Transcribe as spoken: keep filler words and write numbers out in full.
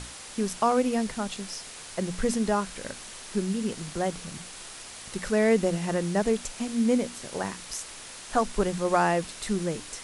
He was already unconscious, and the prison doctor, who immediately bled him, declared that had another ten minutes elapsed, help would have arrived too late.